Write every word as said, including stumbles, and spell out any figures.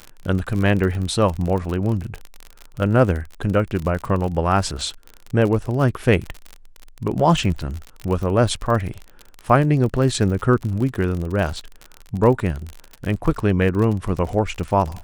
and the commander himself mortally wounded. Another, conducted by Colonel Bellasis, met with a like fate. But Washington, with a less party, finding a place in the curtain weaker than the rest, broke in and quickly made room for the horse to follow.